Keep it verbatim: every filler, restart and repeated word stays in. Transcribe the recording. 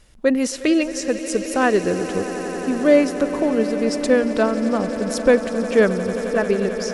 When his feelings had subsided a little, he raised the corners of his turned-down mouth and spoke to the German with flabby lips.